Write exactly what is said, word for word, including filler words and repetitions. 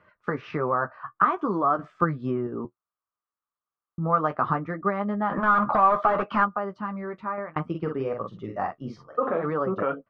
for sure. I'd love for you more like a hundred grand in that non-qualified account by the time you retire, and I think you'll be able to do that easily. Okay. I really okay. do.